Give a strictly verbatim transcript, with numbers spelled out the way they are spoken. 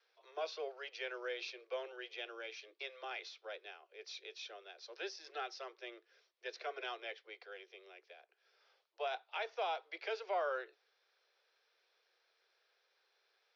muscle regeneration, bone regeneration in mice right now. It's it's shown that. So this is not something that's coming out next week or anything like that. But I thought because of our